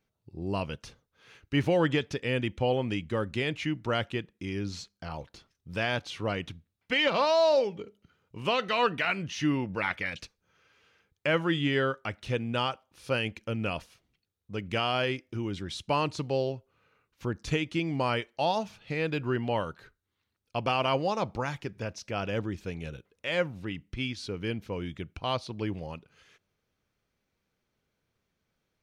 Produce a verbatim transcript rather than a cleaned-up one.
Love it. Before we get to Andy Pollin, the Gargantua bracket is out. That's right. Behold, the Gargantua bracket. Every year, I cannot thank enough the guy who is responsible for taking my offhanded remark about I want a bracket that's got everything in it, every piece of info you could possibly want,